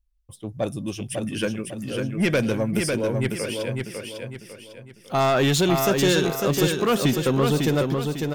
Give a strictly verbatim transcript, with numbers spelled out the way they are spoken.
po prostu w bardzo dużym przybliżeniu. przybliżeniu. Nie będę wam wysyłał, nie proście, nie proście, nie proście. A jeżeli chcecie o coś prosić, to możecie napisać.